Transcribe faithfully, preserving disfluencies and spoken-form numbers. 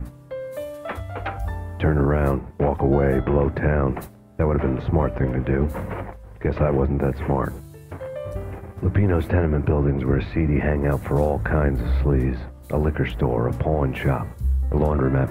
Turn around, walk away, blow town. That would have been the smart thing to do. Guess I wasn't that smart. Lupino's tenement buildings were a seedy hangout for all kinds of sleaze. A liquor store, a pawn shop, a laundromat